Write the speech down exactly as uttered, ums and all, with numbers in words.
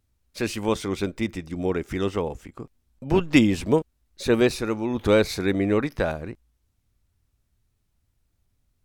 se si fossero sentiti di umore filosofico, buddismo, se avessero voluto essere minoritari,